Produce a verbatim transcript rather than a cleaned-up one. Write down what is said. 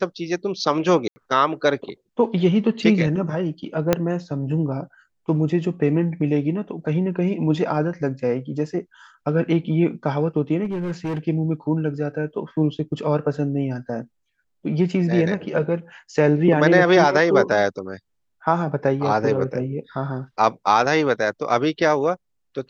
सब चीजें तुम समझोगे काम करके। तो यही तो ठीक चीज है है। ना भाई, कि अगर मैं समझूंगा तो मुझे जो पेमेंट मिलेगी ना, तो कहीं ना कहीं मुझे आदत लग जाएगी। जैसे अगर एक ये कहावत होती है ना कि अगर शेर के मुंह में खून लग जाता है तो फिर उसे कुछ और पसंद नहीं आता है। तो ये चीज भी नहीं है ना नहीं कि अगर सैलरी तो आने मैंने अभी लगती है आधा ही तो। बताया तुम्हें। हाँ हाँ, बताइए, आप आधा ही पूरा बताया। बताइए, हाँ हाँ। अब आधा ही बताया तो अभी क्या हुआ। तो